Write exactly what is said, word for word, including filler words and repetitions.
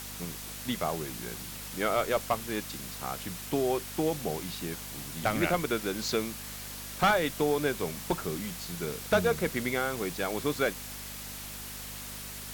嗯，立法委员，你要要要帮这些警察去多多谋一些福利，因为他们的人生太多那种不可预知的，大家可以平平安安回家。我说实在。